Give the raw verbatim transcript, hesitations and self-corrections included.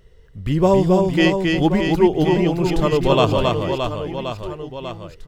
বিবাহকে পবিত্র অগ্নি অনুষ্ঠানও বলা হয়।